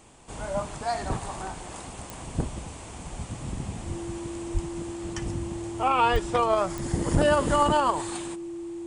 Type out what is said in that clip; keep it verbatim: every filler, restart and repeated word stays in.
Alright, so uh, what the hell's going on?